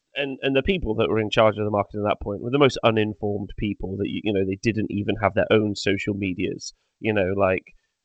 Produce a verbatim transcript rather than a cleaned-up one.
and and the people that were in charge of the marketing at that point were the most uninformed people that you, you know they didn't even have their own social medias. You know, like